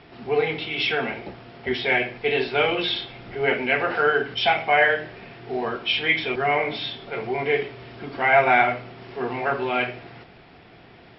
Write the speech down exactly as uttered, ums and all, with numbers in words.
William T. Sherman, who said, "It is those who have never heard shot fired or shrieks of groans of wounded who cry aloud for more blood